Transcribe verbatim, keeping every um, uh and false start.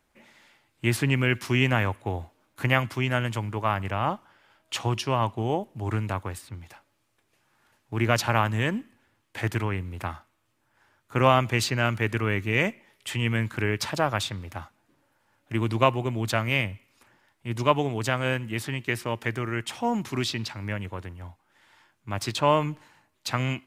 예수님을 부인하였고 그냥 부인하는 정도가 아니라 저주하고 모른다고 했습니다. 우리가 잘 아는 베드로입니다. 그러한 배신한 베드로에게 주님은 그를 찾아가십니다. 그리고 누가복음 오 장에, 누가복음 오 장은 예수님께서 베드로를 처음 부르신 장면이거든요. 마치 처음 장,